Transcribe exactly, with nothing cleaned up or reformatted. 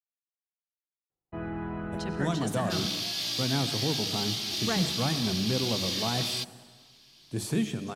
To purchase well, my daughter. Right now it's a horrible time. Right. She's right in the middle of a life decision.